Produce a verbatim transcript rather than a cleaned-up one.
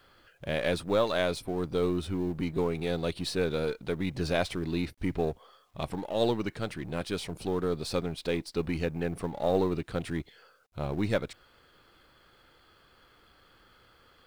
as well as for those who will be going in. Like you said, uh, there'll be disaster relief people uh, from all over the country, not just from Florida or the southern states. They'll be heading in from all over the country. Uh, we have a